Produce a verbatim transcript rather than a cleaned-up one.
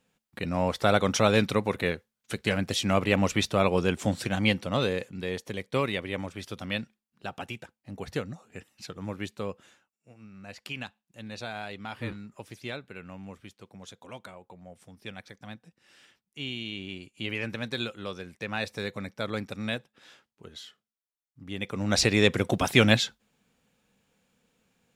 que no está la consola dentro, porque efectivamente si no habríamos visto algo del funcionamiento, ¿no? de, de este lector, y habríamos visto también la patita en cuestión, ¿no? Solo hemos visto una esquina en esa imagen mm. oficial, pero no hemos visto cómo se coloca o cómo funciona exactamente. Y, y evidentemente lo, lo del tema este de conectarlo a internet, pues viene con una serie de preocupaciones